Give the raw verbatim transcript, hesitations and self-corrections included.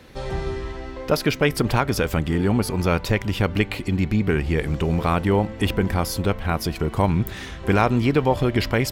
Das Gespräch zum Tagesevangelium ist unser täglicher Blick in die Bibel hier im Domradio. Ich bin Carsten Döpp, herzlich willkommen. Wir laden jede Woche Gesprächspartner